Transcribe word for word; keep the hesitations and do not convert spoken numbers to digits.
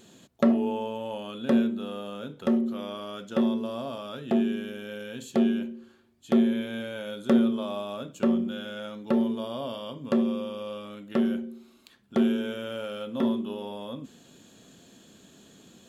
国内的德卡加拉也是接着了就能够拉么给来弄到